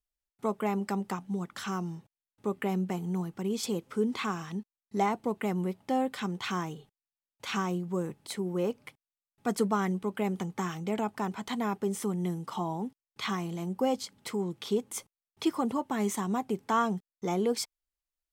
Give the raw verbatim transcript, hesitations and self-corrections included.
โปรแกรมกำกับหมวดคำโปรแกรมแบ่งหน่วยปริเฉดพื้นฐานและโปรแกรมเวกเตอร์คำไทย Thai Word to Vec ปัจจุบันโปรแกรมต่างๆได้รับการพัฒนาเป็นส่วนหนึ่งของ Thai Language Toolkit ที่คนทั่วไปสามารถติดตั้งและเลือก